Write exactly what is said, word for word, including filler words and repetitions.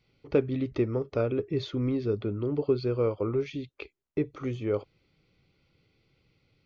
La comptabilité mentale est soumise à de nombreuses erreurs logiques et plusieurs